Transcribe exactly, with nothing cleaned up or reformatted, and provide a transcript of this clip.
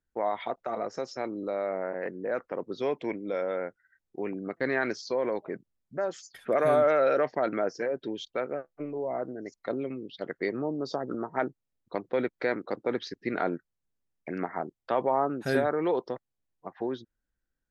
وحط على اساسها ال- اللي هي الترابيزات وال- والمكان يعني الصاله وكده. بس حلو. فرفع المقاسات واشتغل، وقعدنا نتكلم ومش عارف ايه. المهم صاحب المحل كان طالب كام؟ كان طالب ستين ألف. المحل طبعا حلو. سعر لقطة، ما فيهوش